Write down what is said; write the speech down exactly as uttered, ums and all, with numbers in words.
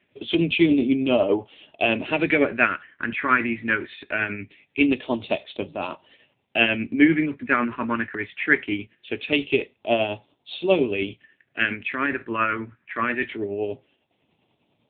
some tune that you know, um, have a go at that and try these notes um, in the context of that. Um, moving up and down the harmonica is tricky, so take it uh, slowly, um, try the blow, try the draw,